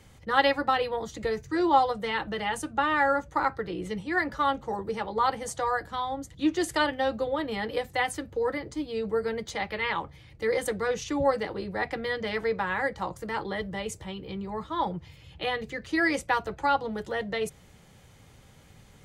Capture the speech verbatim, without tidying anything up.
Not everybody wants to go through all of that, but as a buyer of properties, and here in Concord, we have a lot of historic homes, you've just got to know going in, if that's important to you, we're going to check it out. There is a brochure that we recommend to every buyer. It talks about lead-based paint in your home. And if you're curious about the problem with lead-based